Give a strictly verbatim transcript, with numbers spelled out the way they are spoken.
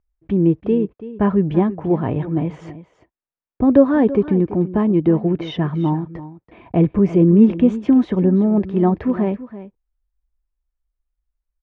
Épiméthée parut bien court à Hermès. Pandora était une compagne de route charmante. Elle posait mille questions sur le monde qui l'entourait.